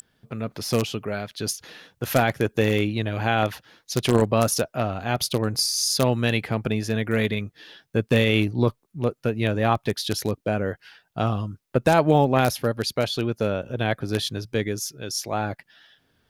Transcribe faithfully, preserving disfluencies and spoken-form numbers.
Open up the Social Graph, just the fact that they, you know, have such a robust uh, app store and so many companies integrating that they look, look that, you know, the optics just look better. Um, but that won't last forever, especially with a, an acquisition as big as, as Slack.